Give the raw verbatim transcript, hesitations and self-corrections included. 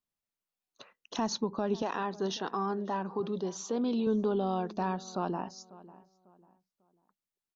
کسب و کاری که ارزش آن در حدود سه میلیون دلار در سال است.